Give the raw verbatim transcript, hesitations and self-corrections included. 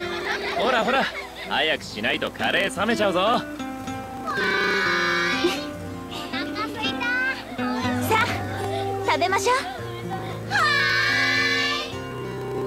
ほらほら、早くしないとカレー冷めちゃうぞ。わーい、お腹すいた。さあ食べましょう。